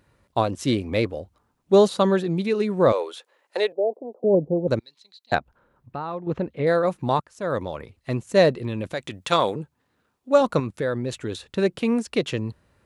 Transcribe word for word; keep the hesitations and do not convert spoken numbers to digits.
On seeing Mabel, Will Summers immediately rose and, advancing towards her with a mincing step, bowed with an air of mock ceremony, and said in an affected tone, "Welcome, fair mistress, to the king's kitchen."